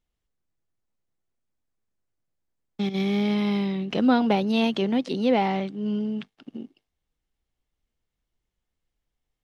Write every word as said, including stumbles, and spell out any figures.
À, cảm ơn bà nha, kiểu nói chuyện với bà ừm,